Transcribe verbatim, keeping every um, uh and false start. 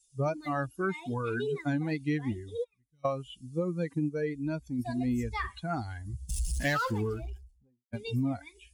But our first words I may give you, because though they conveyed nothing to me at the time, afterward they meant much.